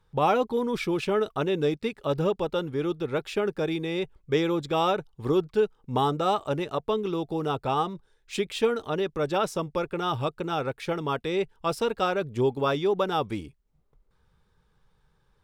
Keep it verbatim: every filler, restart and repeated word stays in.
બાળકોનું શોષણ અને નૈતિક અધઃપતન વિરુદ્ધ રક્ષણ કરીને બેરોજગાર, વૃદ્ધ, માંદા અને અપંગ લોકોના કામ, શિક્ષણ અને પ્રજાસંપર્કના હક્કના રક્ષણ માટે અસરકારક જોગવાઈઓ બનાવવી.